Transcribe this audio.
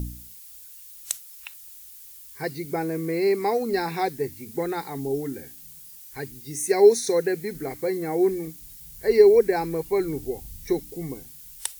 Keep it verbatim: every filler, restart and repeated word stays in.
Hadzigbalẽ mee mawunya ha de dzi gbɔ na amewo le. Hadzidzi siawo sɔ ɖe Biblia ƒe nyawo nu eye woɖe ame ƒe luʋɔ tso ku me.